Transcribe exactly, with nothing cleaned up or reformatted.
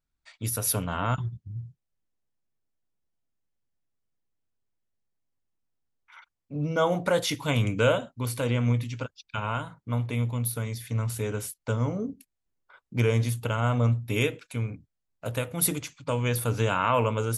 Estacionar. Não pratico ainda, gostaria muito de praticar, não tenho condições financeiras tão grandes para manter, porque eu até consigo, tipo, talvez fazer aula, mas